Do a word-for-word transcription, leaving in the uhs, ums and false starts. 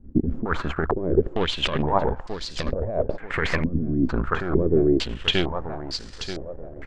Force is required. Force is required. Force is required. For some other reason. For some other reason. For some other reason. Two.